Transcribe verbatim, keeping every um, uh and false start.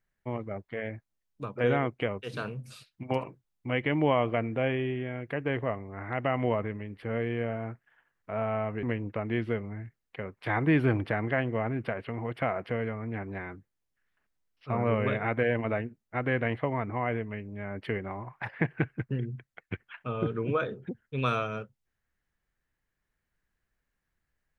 Thôi bảo kê. Bảo Đấy kê, là kiểu che chắn. mùa mấy cái mùa gần đây, ờ, cách đây khoảng hai ba mùa thì mình chơi, ờ, ờ, vì mình toàn đi rừng ấy. Kiểu chán đi rừng, chán canh quá thì chạy xuống hỗ trợ chơi cho nó nhàn nhàn. Xong Ờ đúng rồi vậy. a đê mà đánh a đê đánh không hẳn hoi thì mình ờ, chửi nó. Ừ. Ờ đúng vậy. Nhưng mà